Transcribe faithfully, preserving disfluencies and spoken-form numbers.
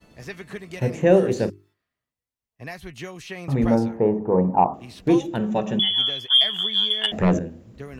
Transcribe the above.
as if it couldn't get any worse. Is a and that's what Joe Shane's presser. Face going up, which unfortunately he does every year present during